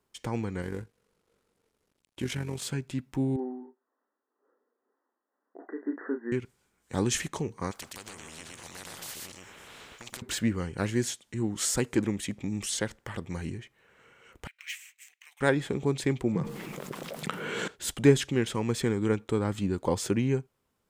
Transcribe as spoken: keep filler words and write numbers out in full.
de tal maneira que eu já não sei, tipo, o que é que é de fazer. Elas ficam lá, tipo, a dormir, nunca percebi bem. Às vezes eu sei que adormeci com um certo par de meias. Pá, mas vou procurar isso enquanto sempre uma. Se pudesses comer só uma cena durante toda a vida, qual seria?